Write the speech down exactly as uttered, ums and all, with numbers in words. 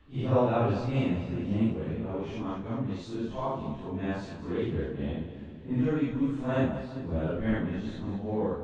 He held out his hand to the gangway by which Montgomery stood talking to a massive gray-haired man in very blue flannels who had apparently just come aboard.